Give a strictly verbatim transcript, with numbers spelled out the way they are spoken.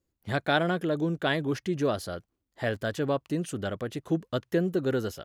ह्या कारणाक लागून कांय गोश्टी ज्यो आसात, हेल्थाच्या बाबतींत सुदारपाची खूब अत्यंत गरज आसा.